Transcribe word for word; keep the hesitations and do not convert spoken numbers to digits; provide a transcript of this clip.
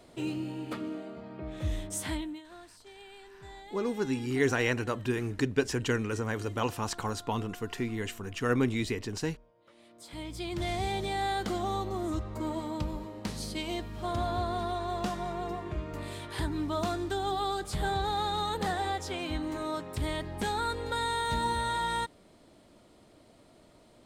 Well, over the years I ended up doing good bits of journalism. I was a Belfast correspondent for two years for a German news agency.